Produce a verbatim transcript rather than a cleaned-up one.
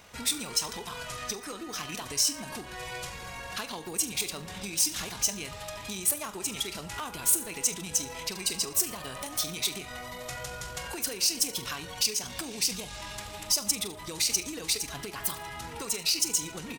图枢纽桥头堡，游客陆海离岛的新门户。海口国际免税城与新海港相连，以三亚国际免税城 二点四 倍的建筑面积，成为全球最大的单体免税店。荟萃世界品牌，奢享购物盛宴。项目建筑由世界一流设计团队打造，构建世界级文旅